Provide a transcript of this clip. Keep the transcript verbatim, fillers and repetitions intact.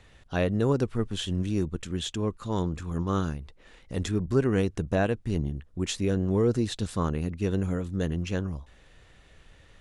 I had no other purpose in view but to restore calm to her mind, and to obliterate the bad opinion which the unworthy Stefani had given her of men in general.